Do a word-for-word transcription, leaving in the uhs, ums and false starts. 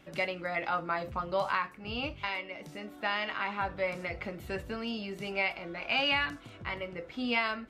getting rid of my fungal acne, and since then I have been consistently using it in the A M and in the P M,